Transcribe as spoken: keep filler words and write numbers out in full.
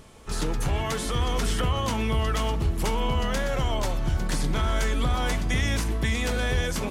So pour some strong or don't pour it all, 'cause a night like this be the last one.